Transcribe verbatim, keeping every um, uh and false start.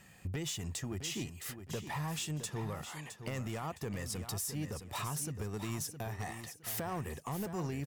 ambition to achieve, the passion to learn, and the optimism to see the possibilities ahead. Founded on the belief